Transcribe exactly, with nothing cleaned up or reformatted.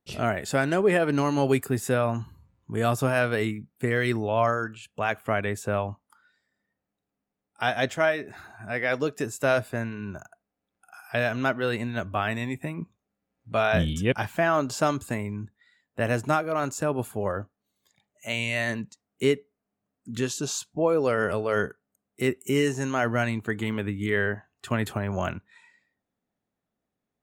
All right. So I know we have a normal weekly sale. We also have a very large Black Friday sale. I, I tried, like I looked at stuff and I, I'm not really ending up buying anything, but yep. I found something that has not gone on sale before. And it, just a spoiler alert, it is in my running for Game of the Year twenty twenty-one.